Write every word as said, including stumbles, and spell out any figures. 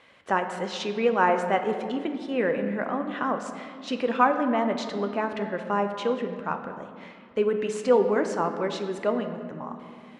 Besides this, she realized that if even here in her own house she could hardly manage to look after her five children properly, they would be still worse off where she was going with them all.